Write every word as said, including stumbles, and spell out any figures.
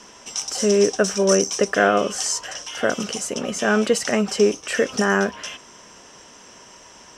to avoid the girls from kissing me. So I'm just going to trip now.